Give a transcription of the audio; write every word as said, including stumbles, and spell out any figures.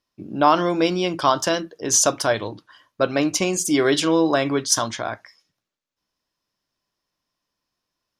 Non-Romanian content is subtitled, but maintains the original language soundtrack.